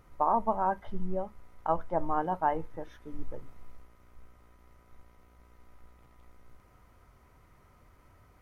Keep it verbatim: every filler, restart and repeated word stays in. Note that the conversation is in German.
Barbara Klier auch der Malerei verschrieben.